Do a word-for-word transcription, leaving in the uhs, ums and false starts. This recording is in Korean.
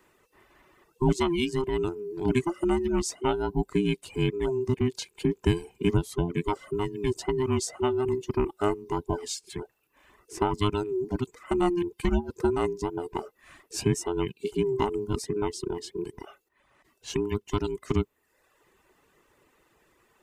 우선 이절에는 우리가 하나님을 사랑하고 그의 계명들을 지킬 때 이로써 우리가 하나님의 자녀를 사랑하는 줄을 안다고 하시죠. 사절은 무릇 하나님께로부터 난 자마다 세상을 이긴다는 것을 말씀하십니다. 십육절은 그릇